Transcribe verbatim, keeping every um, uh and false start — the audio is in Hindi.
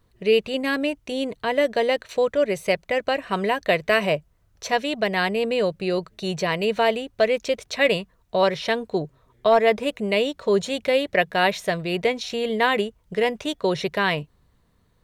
रेटिना में तीन अलग अलग फ़ोटोरिसेप्टर पर हमला करता है, छवि बनाने में उपयोग की जाने वाली परिचित छड़ें और शंकु, और अधिक नई खोजी गई प्रकाश संवेदनशील नाड़ी ग्रंथि कोशिकाएं।